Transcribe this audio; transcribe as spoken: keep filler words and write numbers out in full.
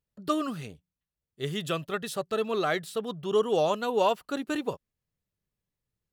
ଆଦୌ ନୁହେଁ! ଏହି ଯନ୍ତ୍ରଟି ସତରେ ମୋ ଲାଇଟ୍ ସବୁ ଦୂରରୁ ଅନ୍ ଆଉ ଅଫ୍ କରିପାରିବ?